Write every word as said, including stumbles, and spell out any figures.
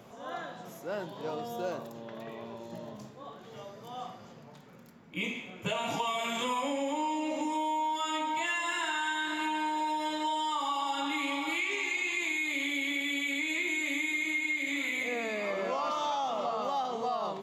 أحسنت يا أستاذ. اتخذوا